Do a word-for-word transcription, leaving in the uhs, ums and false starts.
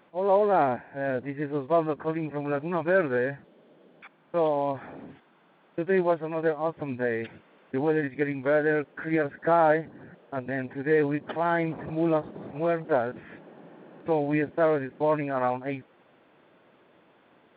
Hola, hola, uh, this is Osvaldo calling from Laguna Verde. So, today was another awesome day. The weather is getting better, clear sky, and then today we climbed Mulas Muertas. So we started this morning around eight